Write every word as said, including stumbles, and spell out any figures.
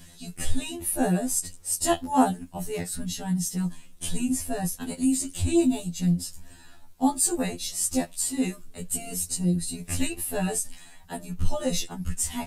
You clean first. Step one of the X one Shiner Still, cleans first, and it leaves a keying agent, onto which step two adheres to. So you clean first and you polish and protect